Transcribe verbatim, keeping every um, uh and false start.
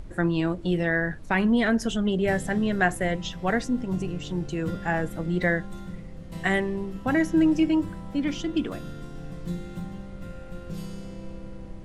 from you, either find me on social media, send me a message. What are some things that you should do as a leader? And what are some things you think leaders should be doing?